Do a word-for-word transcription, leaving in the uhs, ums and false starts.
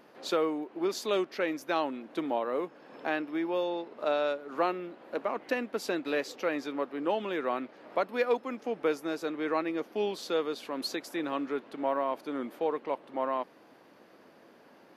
So we'll slow trains down tomorrow, and we will uh, run about ten percent less trains than what we normally run, but we're open for business and we're running a full service from sixteen hundred tomorrow afternoon, four o'clock tomorrow afternoon.